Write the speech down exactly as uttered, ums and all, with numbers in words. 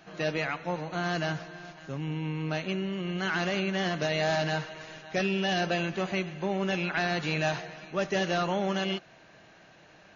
اتبع قرآنه ثم إن علينا بيانه كلا بل تحبون العاجلة وتذرون